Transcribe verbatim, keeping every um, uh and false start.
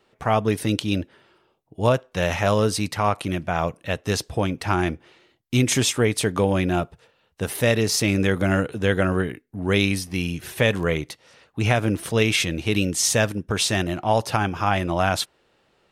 probably thinking, what the hell is he talking about at this point in time? Interest rates are going up. The Fed is saying they're going to they're going to re- raise the Fed rate. We have inflation hitting seven percent, an all-time high in the last